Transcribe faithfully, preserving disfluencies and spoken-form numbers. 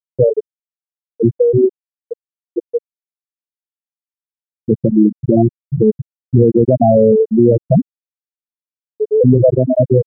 luego llamado libertad. El lugar llamado